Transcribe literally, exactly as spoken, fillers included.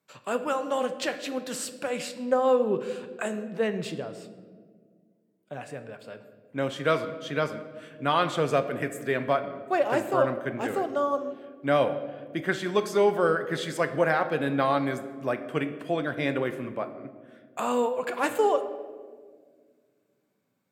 I will not eject you into space, no! And then she does. And that's the end of the episode. No, she doesn't. She doesn't. Nan shows up and hits the damn button. Wait, I thought Burnham couldn't do I thought it. Nan... No, because she looks over, because she's like, what happened? And Nan is like putting, pulling her hand away from the button. Oh, okay. I thought...